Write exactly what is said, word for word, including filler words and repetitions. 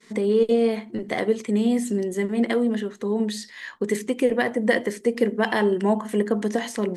انت ياه، انت قابلت ناس من زمان قوي ما شفتهمش، وتفتكر بقى، تبدأ تفتكر بقى المواقف اللي كانت بتحصل